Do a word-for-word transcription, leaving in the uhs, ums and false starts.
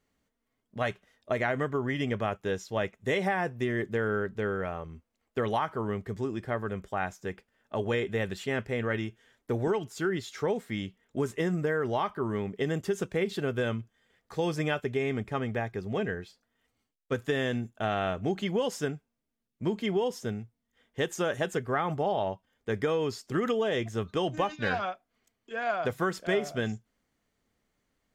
Like, like I remember reading about this. Like, they had their their their um their locker room completely covered in plastic. Away, they had the champagne ready. The World Series trophy was in their locker room in anticipation of them closing out the game and coming back as winners. But then uh, Mookie Wilson, Mookie Wilson hits a hits a ground ball that goes through the legs of Bill Buckner, yeah, yeah the first baseman. Yes.